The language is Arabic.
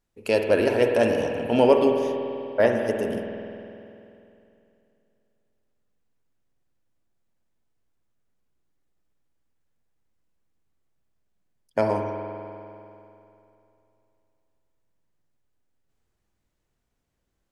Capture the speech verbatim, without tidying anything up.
كانت بقى ليه حاجات تانية يعني، هما برضو بعين الحتة دي. اه.